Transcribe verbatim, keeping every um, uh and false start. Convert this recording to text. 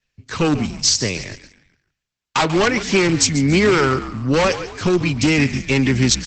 Kobe stan. I wanted him to mirror what Kobe did at the end of his